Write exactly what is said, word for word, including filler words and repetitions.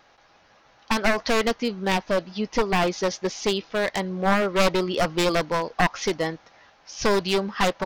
An alternative method utilizes the safer and more readily available oxidant, sodium hypochlorite.